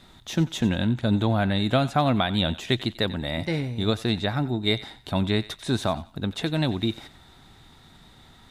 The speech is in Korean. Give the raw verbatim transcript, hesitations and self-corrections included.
춤추는 변동하는 이런 상황을 많이 연출했기 때문에 네. 이것은 이제 한국의 경제의 특수성, 그다음 최근에 우리